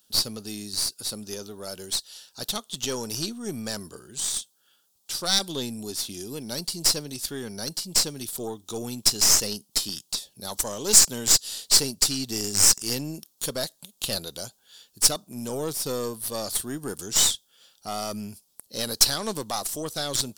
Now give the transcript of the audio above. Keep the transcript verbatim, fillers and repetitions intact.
some of these, some of the other writers. I talked to Joe, and he remembers traveling with you in nineteen seventy-three or nineteen seventy-four, going to Saint Tite. Now, for our listeners, Saint Tite is in Quebec, Canada. It's up north of uh, Three Rivers, um, and a town of about four thousand